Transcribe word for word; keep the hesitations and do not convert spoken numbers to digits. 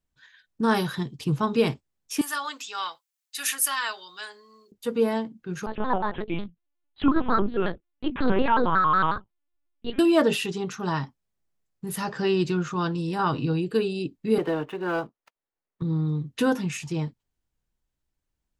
那也很挺方便。现在问题哦，就是在我们这边，比如说加拿大这边租个房子，你可能要拿一个月的时间出来，你才可以，就是说你要有一个一月的这个嗯折腾时间。